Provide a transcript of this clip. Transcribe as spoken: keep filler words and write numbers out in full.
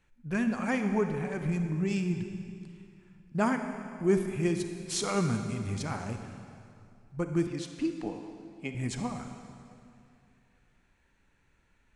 Then I would have him read, not with his sermon in his eye, but with his people in his heart.